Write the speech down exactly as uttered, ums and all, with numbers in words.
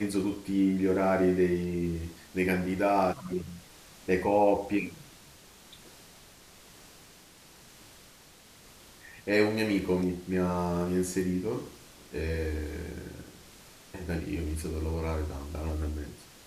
organizzo tutti gli orari dei, dei candidati, le coppie. E un mio amico mi, mi ha, mi ha inserito e, e da lì ho iniziato a lavorare da, da un anno e mezzo.